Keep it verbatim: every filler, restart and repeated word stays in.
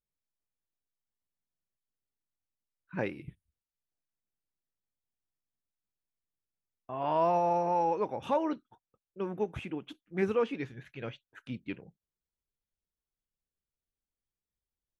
はい。ああ、なんか、ハウルの動く城、ちょっと珍しいですね。好きな、好きっていうの。